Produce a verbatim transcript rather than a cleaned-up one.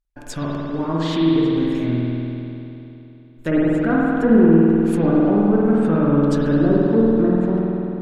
while she was with him. They discussed the need for an onward referral to the local mental